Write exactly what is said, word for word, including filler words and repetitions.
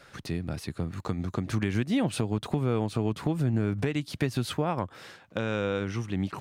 Écoutez, bah, c'est comme, comme, comme tous les jeudis, on se retrouve, on se retrouve une belle équipée ce soir. Euh, j'ouvre les micros.